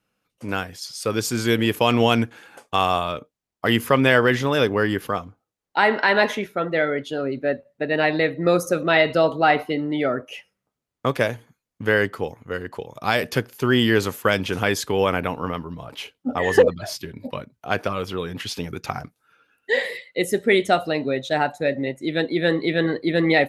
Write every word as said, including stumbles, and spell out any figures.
Nice. So this is gonna be a fun one. Uh, are you from there originally? Like, where are you from? I'm I'm actually from there originally, but but then I lived most of my adult life in New York. Okay. Very cool. Very cool. I took three years of French in high school and I don't remember much. I wasn't the best student, but I thought it was really interesting at the time. It's a pretty tough language, I have to admit. Even even even even me, I